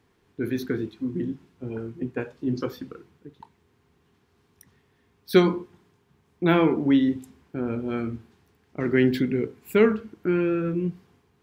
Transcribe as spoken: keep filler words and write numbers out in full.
the viscosity will uh, make that impossible. Okay. So now we uh, are going to the third um,